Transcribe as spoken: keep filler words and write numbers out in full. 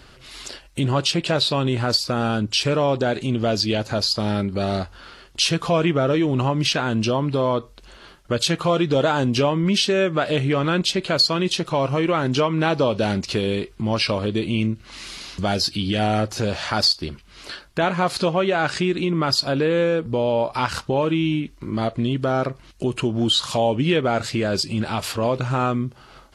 اینها چه کسانی هستند، چرا در این وضعیت هستند و چه کاری برای اونها میشه انجام داد و چه کاری داره انجام میشه و احیانا چه کسانی چه کارهایی رو انجام ندادند که ما شاهد این وضعیت هستیم. در هفته‌های اخیر این مسئله با اخباری مبنی بر اتوبوس خوابی برخی از این افراد هم